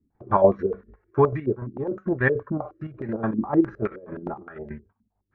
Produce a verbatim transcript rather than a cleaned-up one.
Pause fuhr sie ihren ersten Weltcupsieg in einem Einzelrennen ein.